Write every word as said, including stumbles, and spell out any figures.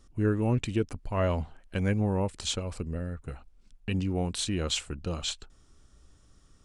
We are going to get the pile, and then we're off to South America, and you won't see us for dust.